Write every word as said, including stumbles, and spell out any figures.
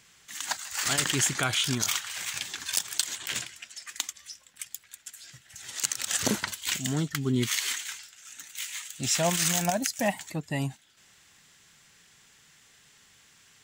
Olha aqui esse cachinho, ó. Muito bonito. Esse é um dos menores pés que eu tenho.